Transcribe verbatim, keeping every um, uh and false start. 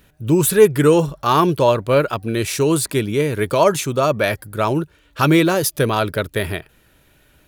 دوسرے گروہ عام طور پر اپنے شوز کے لیے ریکارڈ شدہ بیک گراؤنڈ ہمیلا استعمال کرتے ہیں۔